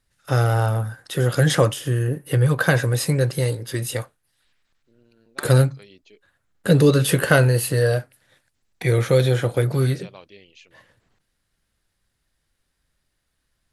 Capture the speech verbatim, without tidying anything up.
啊、就是很少去，也没有看什么新的电影，最近嗯，那也可能可以，就更多的去看那些，比如说就是回顾一。一些老电影是吗？